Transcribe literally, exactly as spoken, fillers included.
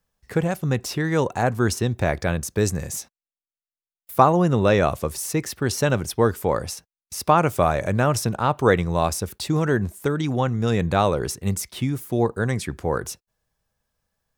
could have a material adverse impact on its business. Following the layoff of six percent of its workforce, Spotify announced an operating loss of two hundred thirty-one million dollars in its Q four earnings report.